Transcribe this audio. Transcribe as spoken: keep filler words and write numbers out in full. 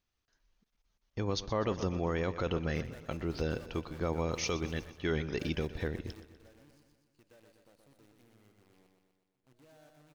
It was part of the Morioka domain under the Tokugawa shogunate during the Edo period.